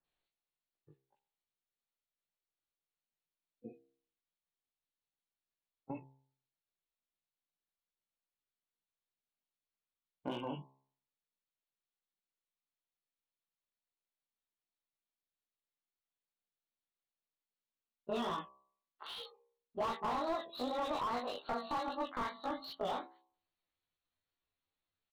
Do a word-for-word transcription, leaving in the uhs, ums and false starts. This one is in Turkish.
Hı hı. Değil mi? Ya ben onu şimdi böyle arada sosyal medyada karşıma çıkıyor.